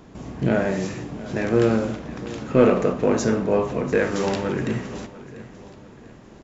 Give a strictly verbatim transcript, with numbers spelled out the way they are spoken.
I never heard of the poison ball for damn long already